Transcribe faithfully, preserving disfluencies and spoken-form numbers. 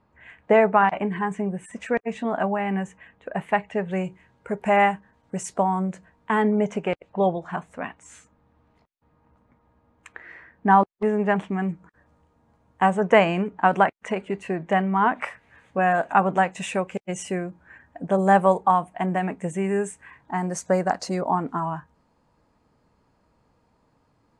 thereby enhancing the situational awareness to effectively prepare, respond, and mitigate global health threats. Now, ladies and gentlemen, as a Dane, I would like to take you to Denmark, where I would like to showcase you the level of endemic diseases and display that to you on our